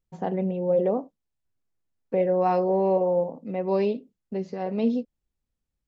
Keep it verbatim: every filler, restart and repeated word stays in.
sale mi vuelo, pero hago, me voy de Ciudad de México